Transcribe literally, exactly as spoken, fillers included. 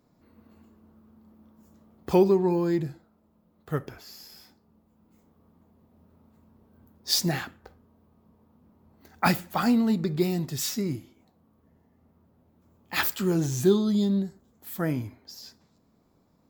Polaroid purpose. Snap. I finally began to see, after a zillion frames,